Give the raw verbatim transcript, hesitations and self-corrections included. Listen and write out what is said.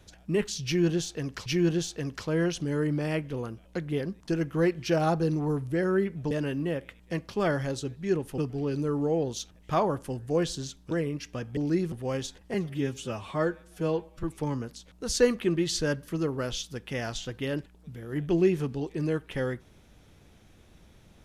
Nick's Judas and Judas and Claire's Mary Magdalene, again, did a great job and were very blessed. And Nick and Claire has a beautiful double in their roles. Powerful voices arranged by Believe voice and gives a heartfelt performance. The same can be said for the rest of the cast. Again, very believable in their character.